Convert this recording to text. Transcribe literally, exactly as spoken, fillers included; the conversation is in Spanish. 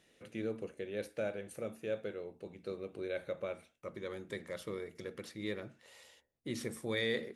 Divertido, pues quería estar en Francia, pero un poquito donde pudiera escapar rápidamente en caso de que le persiguieran. Y se fue